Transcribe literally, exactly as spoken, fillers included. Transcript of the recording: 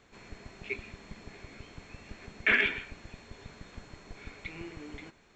ठीक